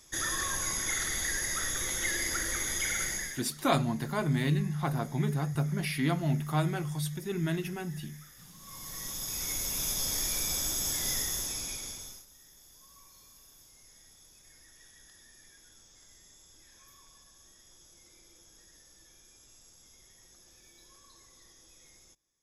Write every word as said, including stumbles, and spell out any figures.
Fl-Isptar Monte Carmeli nħatar kumitat ta' tmexxija Mount Carmel Hospital Management Team.